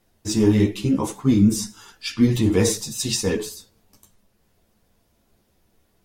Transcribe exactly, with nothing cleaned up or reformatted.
In der Serie "King of Queens" spielte West sich selbst.